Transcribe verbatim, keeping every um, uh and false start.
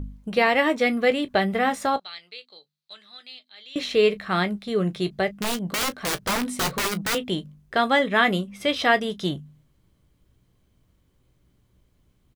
ग्यारह जनवरी पंद्रह सौ बानवे को उन्होंने अली शेर खान की उनकी पत्नी गुल खातून से हुई बेटी कंवल रानी से शादी की।